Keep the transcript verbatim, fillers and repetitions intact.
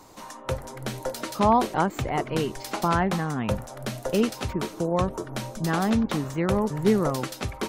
Call us at eight five nine, eight two four, nine two zero zero